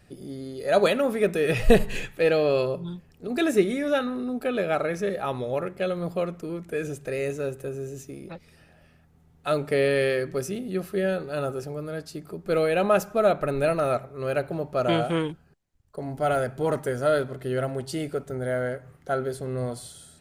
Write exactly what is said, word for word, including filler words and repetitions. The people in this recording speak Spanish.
Y era bueno, fíjate, pero Ujú. nunca le seguí, o sea, nu- nunca le agarré ese amor que a lo mejor tú te desestresas, te haces así. Aunque, pues sí, yo fui a, a natación cuando era chico, pero era más para aprender a nadar, no era como para, Ujú. como para deporte, ¿sabes? Porque yo era muy chico, tendría tal vez unos